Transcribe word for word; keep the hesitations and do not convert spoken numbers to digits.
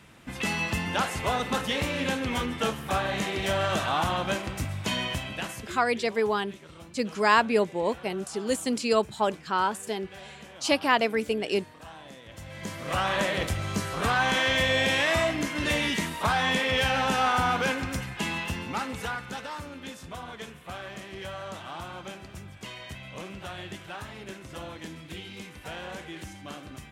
Das Wort macht jeden munter Feierabend. Encourage everyone to grab your book and to listen to your podcast and check out everything that you're Frei, frei, endlich Feierabend. Man sagt, na dann bis morgen Feierabend. Und all die kleinen Sorgen, die vergisst man.